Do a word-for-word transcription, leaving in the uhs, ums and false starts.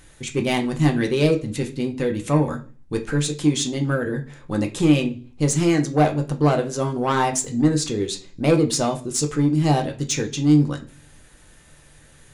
which began with Henry the Eighth in fifteen thirty-four, with persecution and murder, when the king, his hands wet with the blood of his own wives and ministers, made himself the supreme head of the church in England.